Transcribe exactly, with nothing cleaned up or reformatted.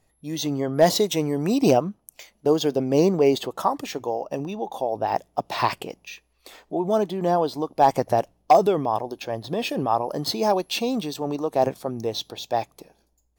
using your message and your medium. Those are the main ways to accomplish your goal, and we will call that a package. What we want to do now is look back at that other model, the transmission model, and see how it changes when we look at it from this perspective.